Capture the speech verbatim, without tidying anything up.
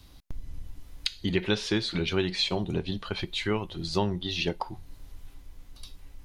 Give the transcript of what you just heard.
Il est placé sous la juridiction de la ville-préfecture de Zhangjiakou.